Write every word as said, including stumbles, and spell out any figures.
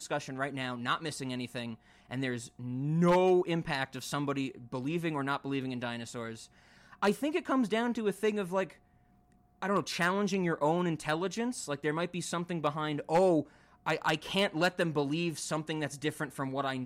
discussion right now, not missing anything, and there's no impact of somebody believing or not believing in dinosaurs. I think it comes down to a thing of, like, I don't know, challenging your own intelligence. Like, there might be something behind, oh, I, I can't let them believe something that's different from what I